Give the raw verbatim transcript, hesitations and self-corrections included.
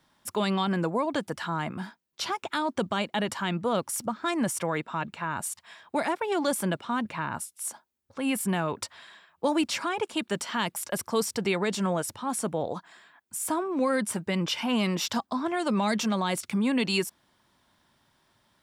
what's going on in the world at the time, check out the Bite at a Time Books Behind the Story podcast, wherever you listen to podcasts. Please note, while we try to keep the text as close to the original as possible, some words have been changed to honor the marginalized communities